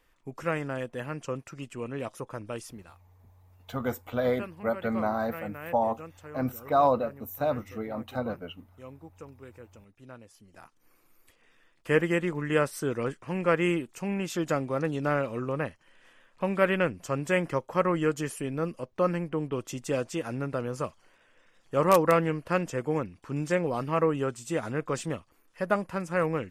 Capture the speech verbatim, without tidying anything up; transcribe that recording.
우크라이나에 대한 전투기 지원을 약속한 바 있습니다. Took his plate, grabbed a knife and fork, and scowled at the savagery on television. 영국 정부의 결정을 비난했습니다. 게르게리 굴리아스 러, 헝가리 총리실 장관은 이날 언론에 헝가리는 전쟁 격화로 이어질 수 있는 어떤 행동도 지지하지 않는다면서 열화 우라늄탄 제공은 분쟁 완화로 이어지지 않을 것이며 해당 탄 사용을